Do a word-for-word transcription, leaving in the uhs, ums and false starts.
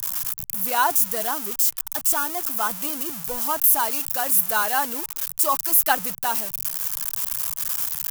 ਵਿਆਜ ਦਰਾਂ ਵਿੱਚ ਅਚਾਨਕ ਵਾਧੇ ਨੇ ਬਹੁਤ ਸਾਰੇ ਕਰਜ਼ਦਾਰਾਂ ਨੂੰ ਚੌਕਸ ਕਰ ਦਿੱਤਾ ਹੈ।